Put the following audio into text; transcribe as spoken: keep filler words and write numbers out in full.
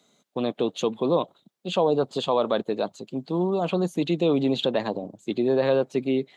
কোনো একটা উৎসব হলো, যে সবাই যাচ্ছে, সবার বাড়িতে যাচ্ছে, কিন্তু আসলে সিটিতে ওই জিনিসটা দেখা যায় না। সিটিতে দেখা যাচ্ছে কি